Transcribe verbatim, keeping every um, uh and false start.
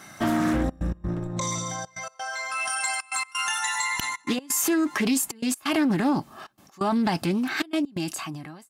예수 그리스도의 사랑으로 구원받은 하나님의 자녀로